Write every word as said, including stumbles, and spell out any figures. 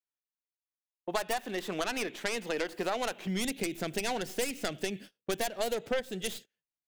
Well, by definition, when I need a translator, it's because I want to communicate something, I want to say something, but that other person just